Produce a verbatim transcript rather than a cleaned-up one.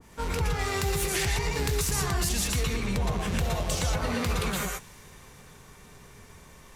Just give me one more try to make it